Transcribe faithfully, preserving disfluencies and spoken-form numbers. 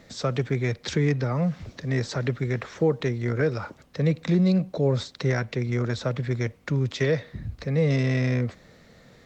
certificate three dang teni certificate four take yore la teni cleaning course they take yore certificate two che teni